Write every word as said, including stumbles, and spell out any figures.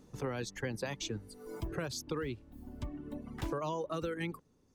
authorized transactions, press three. For all other inquiries,